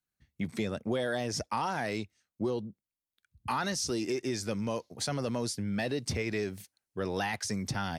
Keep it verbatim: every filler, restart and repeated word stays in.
You feel it. Whereas I will, honestly, it is the mo- some of the most meditative, relaxing time